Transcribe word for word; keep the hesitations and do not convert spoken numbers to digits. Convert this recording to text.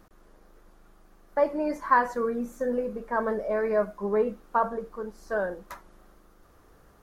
Fake news has recently become an area of great public concern.